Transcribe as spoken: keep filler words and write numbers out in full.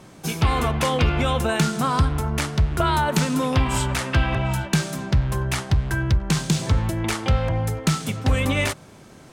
I ono południowe ma barwy mórz i płynie.